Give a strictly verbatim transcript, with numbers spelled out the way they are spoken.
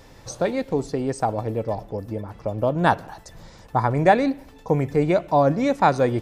راستای توسعه سواحل راهبردی مکران را ندارد و همین دلیل کمیته عالی فضای